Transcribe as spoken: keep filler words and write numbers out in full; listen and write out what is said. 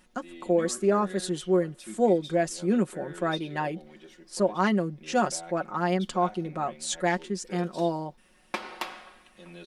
Of course, the officers were in full dress uniform Friday night, so I know just what I am talking about, scratches and all.